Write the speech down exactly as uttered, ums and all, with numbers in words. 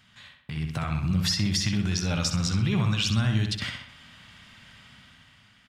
І там, ну, всі, всі люди зараз на землі, вони ж знають